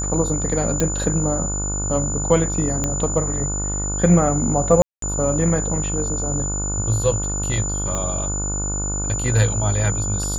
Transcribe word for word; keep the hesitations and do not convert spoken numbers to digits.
خلاص أنت كده قدمت خدمة بكواليتي، يعني يعتبر خدمة معتبرة، فليه ما يتقومش بيزنس عليها؟ بالظبط، اكيد، فاكيد هيقوم عليها بزنس